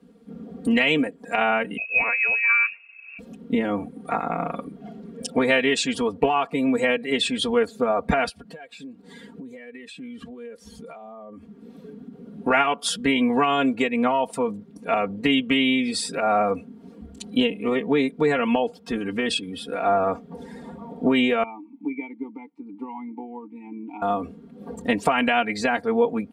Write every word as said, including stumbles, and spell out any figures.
name it. Uh, you know, uh, we had issues with blocking. We had issues with uh, pass protection. We had issues with um, routes being run, getting off of uh, D Bs. Uh, yeah, we we had a multitude of issues. Uh, we uh, we got to go back to the drawing board and uh, and find out exactly what we